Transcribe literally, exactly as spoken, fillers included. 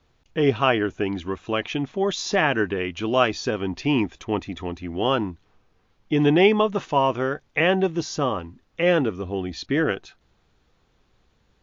A Higher Things reflection for Saturday, July seventeenth, twenty twenty-one. In the name of the Father, and of the Son, and of the Holy Spirit.